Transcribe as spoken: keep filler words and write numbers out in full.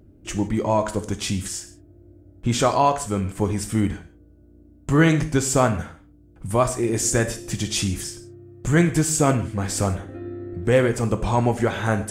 which will be asked of the chiefs. He shall ask them for his food. Bring the son. Thus it is said to the chiefs, bring the son, my son. Bear it on the palm of your hand